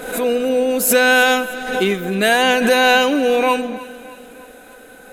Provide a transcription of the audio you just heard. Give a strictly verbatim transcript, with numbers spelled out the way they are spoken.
موسى إذ ناداه ربه